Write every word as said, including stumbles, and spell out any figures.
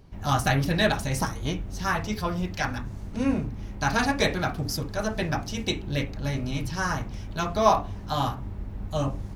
เอ่อสายรีเทนเนอร์แบบใสๆใช่ที่เขาฮิตกันอ่ะอืมแต่ถ้าถ้าเกิดเป็นแบบถูกสุดก็จะเป็นแบบที่ติดเหล็กอะไรอย่างงี้ใช่แล้วก็เอ่อเอ่อ